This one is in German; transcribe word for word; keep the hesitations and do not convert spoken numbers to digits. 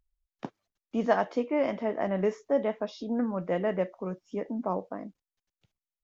Dieser Artikel enthält eine Liste der verschiedenen Modelle der produzierten Baureihen.